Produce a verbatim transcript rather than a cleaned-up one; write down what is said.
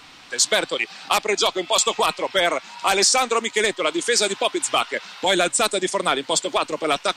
Sbertoli apre il gioco in posto quattro per Alessandro Micheletto, la difesa di Popizbach, poi l'alzata di Fornali in posto quattro per l'attacco